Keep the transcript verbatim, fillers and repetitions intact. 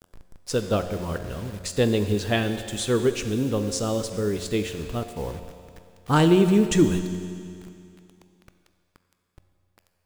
said Doctor Martineau, extending his hand to Sir Richmond on the Salisbury station platform. "I leave you to it."